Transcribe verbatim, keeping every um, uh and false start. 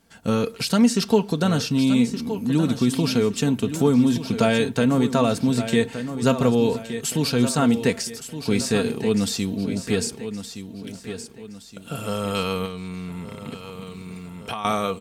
Šta misliš koliko današnji misliš koliko ljudi koji slušaju općenito tvoju muziku, taj, taj novi talas muzike, zapravo slušaju sami tekst koji se odnosi u, u pjesmu? Um, pa...